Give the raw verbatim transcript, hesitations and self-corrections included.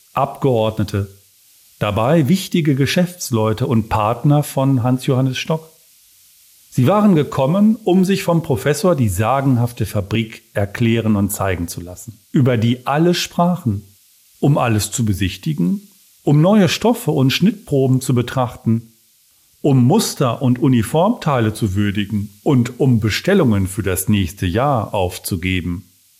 Abgeordnete, dabei wichtige Geschäftsleute und Partner von Hans Johannes Stock. Sie waren gekommen, um sich vom Professor die sagenhafte Fabrik erklären und zeigen zu lassen, über die alle sprachen, um alles zu besichtigen, um neue Stoffe und Schnittproben zu betrachten, um Muster und Uniformteile zu würdigen und um Bestellungen für das nächste Jahr aufzugeben.